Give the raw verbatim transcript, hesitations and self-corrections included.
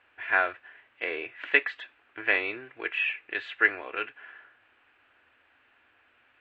have a fixed vane, which is spring-loaded,